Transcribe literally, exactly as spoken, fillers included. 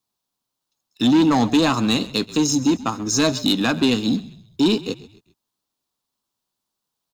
L'élan béarnais est présidé par Xavier Labeyrie et